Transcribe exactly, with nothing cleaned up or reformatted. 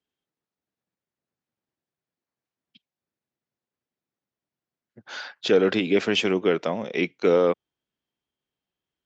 चलो ठीक है, फिर शुरू करता हूँ। एक